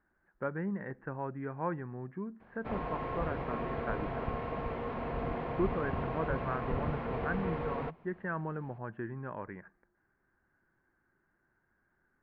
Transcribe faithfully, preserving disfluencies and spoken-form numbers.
و بین اتحادیه‌های موجود سه تا ساختار از همدیگه قوی‌ترن. دو تا اتحاد از مردمان کهن ایران، یکی هم مال مهاجرین آریان.